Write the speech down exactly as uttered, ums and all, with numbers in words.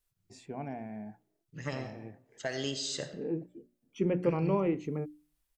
missione, Eh, eh, fallisce. eh, ci mettono a noi, ci mettono